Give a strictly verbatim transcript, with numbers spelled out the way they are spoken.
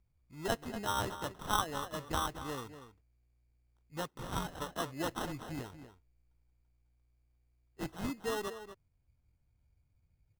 Recognize the power of God's word, the power of what you hear. If you build a